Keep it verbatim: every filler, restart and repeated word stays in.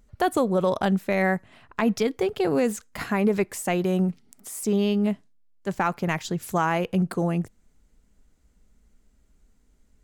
That's a little unfair. I did think it was kind of exciting seeing the Falcon actually fly and going